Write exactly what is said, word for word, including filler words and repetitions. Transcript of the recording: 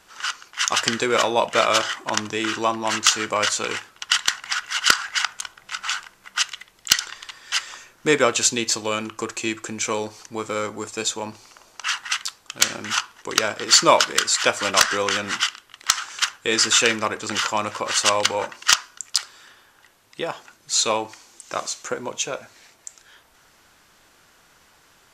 I can do it a lot better on the Landland two by two. Maybe I just need to learn good cube control with uh, with this one. Um, but yeah, it's not. It's definitely not brilliant. It is a shame that it doesn't corner cut at all. But yeah, so that's pretty much it.